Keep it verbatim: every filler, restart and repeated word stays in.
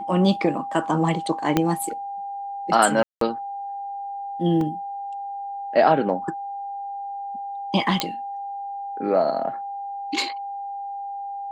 お肉の塊とかありますよ。ああ、なるほど。うん。え、あるの？え、ある。うわぁ。